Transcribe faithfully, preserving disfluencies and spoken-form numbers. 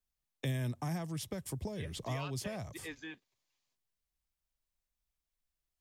And I have respect for players. Yeah, I always have. Is it?